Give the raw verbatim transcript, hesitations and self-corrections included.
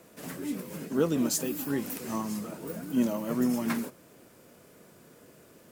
really mistake-free. Um, you know, everyone